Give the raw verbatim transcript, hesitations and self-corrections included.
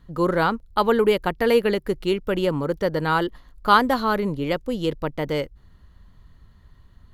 குர்ராம் அவளுடைய கட்டளைகளுக்குக் கீழ்ப்படிய மறுத்ததனால் காந்தஹாரின் இழப்பு ஏற்பட்டது.